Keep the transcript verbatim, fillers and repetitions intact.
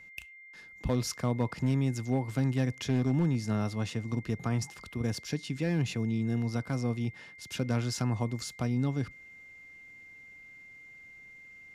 Polska obok Niemiec, Włoch, Węgier czy Rumunii znalazła się w grupie państw, które sprzeciwiają się unijnemu zakazowi sprzedaży samochodów spalinowych.